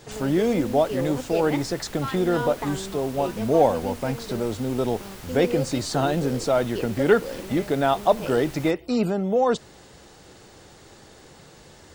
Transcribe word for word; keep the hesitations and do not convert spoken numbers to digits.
For you, you bought your new four eighty-six computer, but you still want more. Well, thanks to those new little vacancy signs inside your computer, you can now upgrade to get even more.